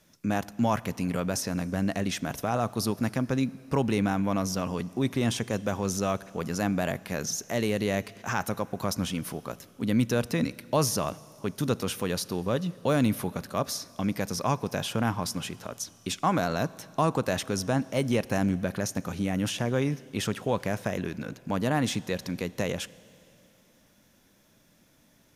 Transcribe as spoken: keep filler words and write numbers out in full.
mert marketingről beszélnek benne elismert vállalkozók, nekem pedig problémám van azzal, hogy új klienseket behozzak, hogy az emberekhez elérjek, hátra kapok hasznos infókat. Ugye mi történik? Azzal, hogy tudatos fogyasztó vagy, olyan infókat kapsz, amiket az alkotás során hasznosíthatsz. És amellett alkotás közben egyértelműbbek lesznek a hiányosságaid, és hogy hol kell fejlődnöd. Magyarán is itt értünk egy teljes